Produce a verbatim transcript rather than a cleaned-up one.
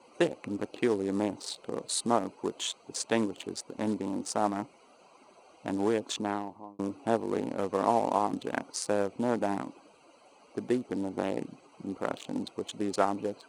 thick and peculiar mist or smoke which distinguishes the Indian summer, and which now hung heavily over all objects, served no doubt to deepen the vague impressions which these objects